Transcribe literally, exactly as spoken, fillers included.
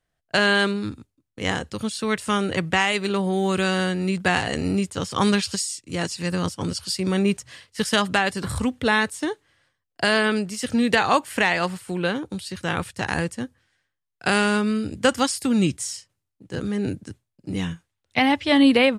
Um, ja, toch een soort van erbij willen horen. Niet, bij, niet als anders gezien. Ja, ze werden wel als anders gezien, maar niet zichzelf buiten de groep plaatsen. Um, die zich nu daar ook vrij over voelen, om zich daarover te uiten. Um, dat was toen niet. De, men, de, ja. En heb je een idee